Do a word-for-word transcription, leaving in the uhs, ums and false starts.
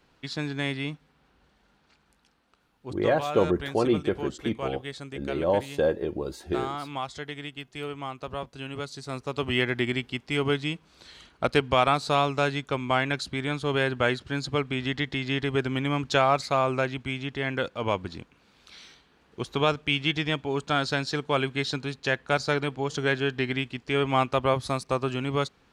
Ji Sanjay ji We asked over twenty different people, and they all said it was his. Master degree ਕੀਤੀ ਹੋਵੇ ਮਾਨਤਾ ਪ੍ਰਾਪਤ university ਸੰਸਥਾ ਤੋਂ ਬੀਐਡ ਡਿਗਰੀ ਕੀਤੀ ਹੋਵੇ ਜੀ ਅਤੇ ਬਾਰਾਂ ਸਾਲ ਦਾ ਜੀ ਕੰਬਾਈਨਡ ਐਕਸਪੀਰੀਅੰਸ ਹੋਵੇ as vice principal PGT TGT with minimum ਚਾਰ ਸਾਲ ਦਾ ਜੀ ਪੀਜੀਟੀ ਐਂਡ ਅਬਵ ਜੀ। ਉਸ ਤੋਂ ਬਾਅਦ ਪੀਜੀਟੀ ਦੀਆਂ ਪੋਸਟਾਂ ਐਸੈਂਸ਼ੀਅਲ ਕੁਆਲੀਫਿਕੇਸ਼ਨ ਤੁਸੀਂ ਚੈੱਕ ਕਰ ਸਕਦੇ ਹੋ। ਪੋਸਟ ਗ੍ਰੈਜੂਏਟ ਡਿਗਰੀ ਕੀਤੀ ਹੋਵੇ ਮਾਨਤਾ ਪ੍ਰਾਪਤ ਸੰਸਥਾ ਤੋਂ ਯੂਨੀਵਰਸਿਟੀ